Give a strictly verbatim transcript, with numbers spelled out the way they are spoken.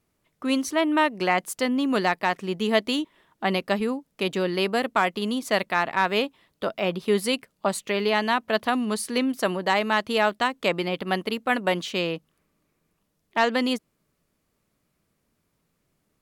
ક્વીન્સલેન્ડમાં ગ્લેડસ્ટનની મુલાકાત લીધી હતી અને કહ્યું કે જો લેબર પાર્ટીની સરકાર આવે તો એડ હ્યુઝિક ઓસ્ટ્રેલિયાના પ્રથમ મુસ્લિમ સમુદાયમાંથી આવતા કેબિનેટ મંત્રી પણ બનશે. એલ્બનીઝ